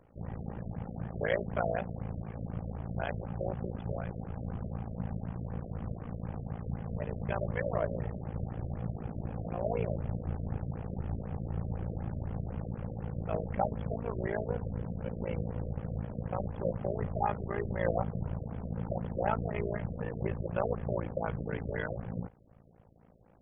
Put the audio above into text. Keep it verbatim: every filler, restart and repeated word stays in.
Very fast, back and forth this way. And it's got a mirror in it. And a wheel. So it comes from the rear with the wing. Comes to a forty-five degree mirror. Comes down here, it gives another forty-five degree mirror.